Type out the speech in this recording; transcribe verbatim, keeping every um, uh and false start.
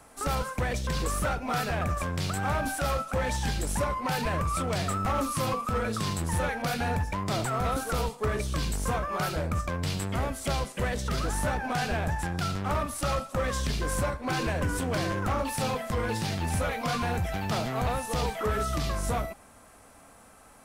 So fresh, you can suck my nuts. I'm so fresh, you can suck my nuts. Swag. I'm so fresh, you can suck my nuts. Uh, I'm so fresh, you can suck my nuts. I'm so fresh, you can suck my nuts. I'm so fresh, you can suck my nuts. Swag. I'm so fresh, you can suck my nuts. Uh, I'm so fresh, you can suck.